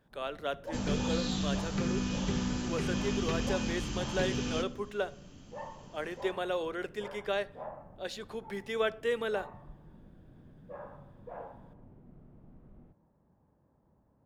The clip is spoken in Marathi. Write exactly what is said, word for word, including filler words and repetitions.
काल रात्री नकळत माझ्याकडून वसतिगृहाच्या मेसमधला एक नळ फुटला आणि ते मला ओरडतील की काय अशी खूप भीती वाटते मला.